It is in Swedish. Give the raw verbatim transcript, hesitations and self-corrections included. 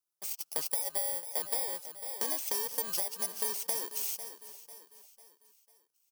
In a safe and judgment-free space.